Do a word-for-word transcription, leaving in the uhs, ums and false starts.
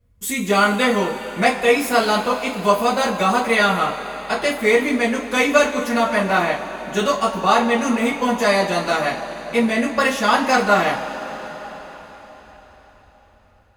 ਤੁਸੀਂ ਜਾਣਦੇ ਹੋ, ਮੈਂ ਕਈ ਸਾਲਾਂ ਤੋਂ ਇੱਕ ਵਫ਼ਾਦਾਰ ਗਾਹਕ ਰਿਹਾ ਹਾਂ ਅਤੇ ਫਿਰ ਵੀ ਮੈਨੂੰ ਕਈ ਵਾਰ ਪੁੱਛਣਾ ਪੈਂਦਾ ਹੈ ਜਦੋਂ ਅਖ਼ਬਾਰ ਮੈਨੂੰ ਨਹੀਂ ਪਹੁੰਚਾਇਆ ਜਾਂਦਾ ਹੈ। ਇਹ ਮੈਨੂੰ ਪਰੇਸ਼ਾਨ ਕਰਦਾ ਹੈ।